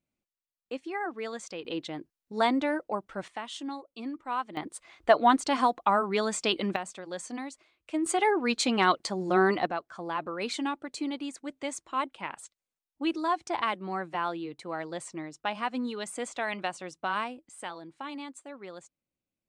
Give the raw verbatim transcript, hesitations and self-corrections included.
If you're a real estate agent, lender, or professional in Providence that wants to help our real estate investor listeners, consider reaching out to learn about collaboration opportunities with this podcast. We'd love to add more value to our listeners by having you assist our investors buy, sell, and finance their real estate.